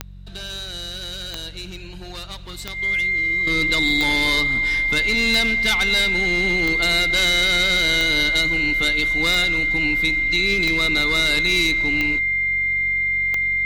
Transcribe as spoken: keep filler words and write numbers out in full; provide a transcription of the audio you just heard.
هو أقسط عند الله فإن لم تعلموا آباءهم فإخوانكم في الدين ومواليكم